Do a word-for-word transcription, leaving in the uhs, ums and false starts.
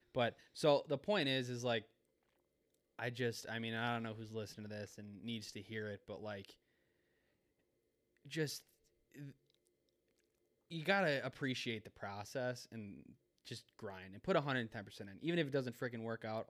But so the point is, is like, I just, I mean, I don't know who's listening to this and needs to hear it, but like, just, you got to appreciate the process and just grind and put one hundred ten percent in. Even if it doesn't freaking work out,